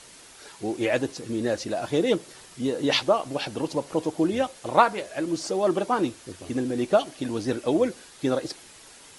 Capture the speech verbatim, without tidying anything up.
واعاده التامينات الى اخره يحظى بواحد الرتبه بروتوكوليه الرابع على المستوى البريطاني. كاين الملكه، كاين الوزير الاول، كاين رئيس